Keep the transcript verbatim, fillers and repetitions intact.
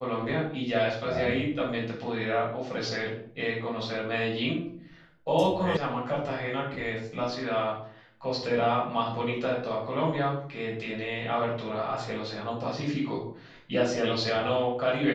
Colombia, y ya después de ahí Claro. también te pudiera ofrecer eh, conocer Medellín o Ok. conocer, se llama Cartagena, que es la ciudad costera más bonita de toda Colombia, que tiene abertura hacia el Océano Pacífico y hacia el Océano Caribe.